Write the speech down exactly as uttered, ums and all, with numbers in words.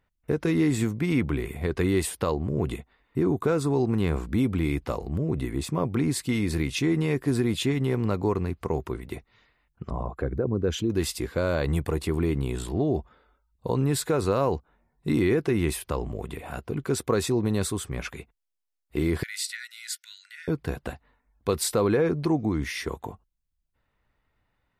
Это есть в Библии, это есть в Талмуде, и указывал мне в Библии и Талмуде весьма близкие изречения к изречениям Нагорной проповеди. Но когда мы дошли до стиха о непротивлении злу, он не сказал «и это есть в Талмуде», а только спросил меня с усмешкой. И христиане исполняют это, подставляют другую щеку.